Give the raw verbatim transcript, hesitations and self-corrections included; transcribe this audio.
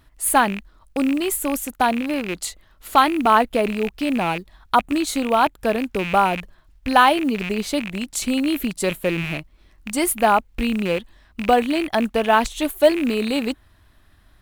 ਸੰਨ ਉੱਨੀ ਸੌ ਸਤੱਨਵੇਂ ਵਿੱਚ ਫਨ ਬਾਰ ਕੈਰੀਓਕੇ ਨਾਲ ਆਪਣੀ ਸ਼ੁਰੂਆਤ ਕਰਨ ਤੋਂ ਬਾਅਦ ਪਲਾਏ ਨਿਰਦੇਸ਼ਕ ਦੀ ਛੇਵੀਂ ਫੀਚਰ ਫ਼ਿਲਮ ਹੈ, ਜਿਸ ਦਾ ਪ੍ਰੀਮੀਅਰ ਬਰਲਿਨ ਅੰਤਰਰਾਸ਼ਟਰੀ ਫ਼ਿਲਮ ਮੇਲੇ ਵਿੱਚ